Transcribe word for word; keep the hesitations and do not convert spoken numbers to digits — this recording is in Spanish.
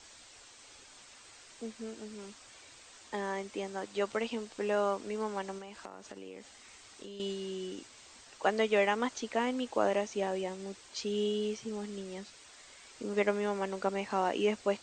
Ujú, ujú. Ah, entiendo. Yo, por ejemplo, mi mamá no me dejaba salir. Y cuando yo era más chica en mi cuadra sí había muchísimos niños. Pero mi mamá nunca me dejaba. Y después